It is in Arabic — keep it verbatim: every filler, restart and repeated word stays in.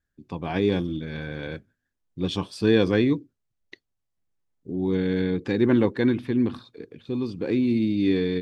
الطبيعية ل- لشخصية زيه. وتقريبا لو كان الفيلم خ- خلص بأي